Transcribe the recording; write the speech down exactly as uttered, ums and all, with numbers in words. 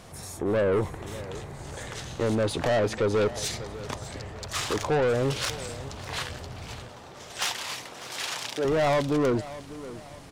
low. And no surprise, because it's recording. But yeah, I'll do a